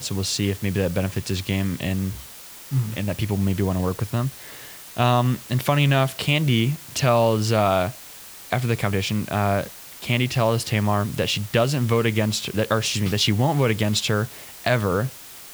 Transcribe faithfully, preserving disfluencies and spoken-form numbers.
So we'll see if maybe that benefits his game and mm. and that people maybe want to work with them. Um, and funny enough, Candy tells, uh, after the competition, uh, Candy tells Tamar that she doesn't vote against, that, or excuse me, that she won't vote against her ever